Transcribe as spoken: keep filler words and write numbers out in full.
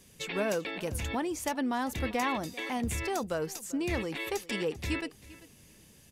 Rogue gets twenty-seven miles per gallon and still boasts nearly fifty-eight cubic